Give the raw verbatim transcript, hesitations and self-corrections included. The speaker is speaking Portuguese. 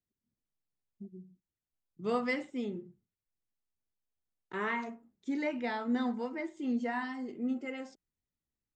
Vou ver sim. Ai, que legal. Não, vou ver sim. Já me interessou.